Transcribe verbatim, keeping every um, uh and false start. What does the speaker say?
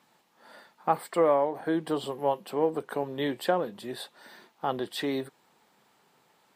After all, who doesn't want to overcome new challenges and achieve